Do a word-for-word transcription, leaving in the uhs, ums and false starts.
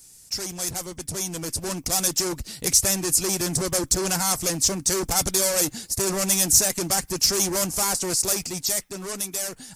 Three might have it between them. It's one Clonadug extend its lead into about two and a half lengths from two. Papadiore still running in second. Back to three. Run faster. Slightly checked and running there.